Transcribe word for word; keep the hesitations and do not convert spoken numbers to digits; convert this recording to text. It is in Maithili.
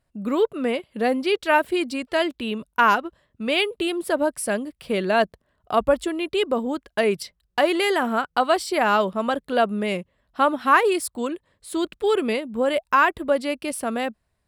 ग्रुपमे रणजी ट्रॉफी जीतल टीम आब मेन टीमसभक सङ्ग खेलत, ऑपर्चुनिटी बहुत अछि, एहि लेल अहाँ अवश्य आउ हमर क्लबमे, हम हाइ इस्कूल, सुतपुरमे भोरे आठ बजे के समय